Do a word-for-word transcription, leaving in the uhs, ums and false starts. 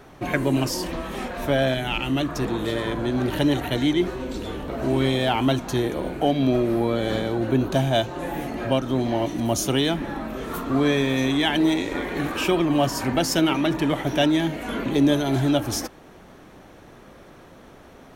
بحب مصر، فعملت من خان الخليلي، وعملت أم وبنتها برضو مصرية، ويعني شغل مصر. بس أنا عملت لوحة تانية لأن أنا هنا في